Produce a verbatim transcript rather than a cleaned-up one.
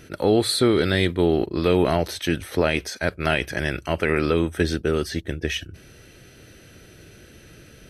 also enable low-altitude flight at night and in other low-visibility conditions.